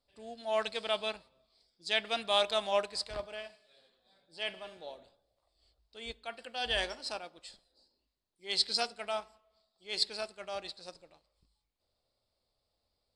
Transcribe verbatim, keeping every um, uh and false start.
To mod के बराबर, Z one bar का मॉड किसके बराबर है, जेड वन मॉड। तो ये कट कटा जाएगा ना सारा कुछ, ये इसके साथ कटा, ये इसके साथ कटा और इसके साथ कटा।